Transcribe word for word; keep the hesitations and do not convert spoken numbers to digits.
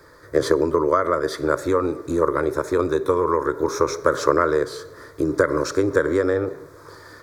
En segundo lugar, la designación y organización de todos los recursos personales internos que intervienen.